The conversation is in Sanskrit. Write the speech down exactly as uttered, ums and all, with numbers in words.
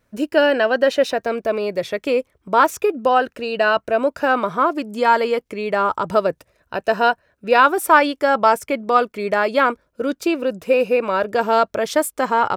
द्व्यधिक नवदशशतं तमे दशके बास्केट्बाल् क्रीडा प्रमुख महाविद्यालयक्रीडा अभवत्, अतः व्यावसायिक बास्केट्बाल् क्रीडायां रुचि वृद्धेः मार्गः प्रशस्तः अभवत्।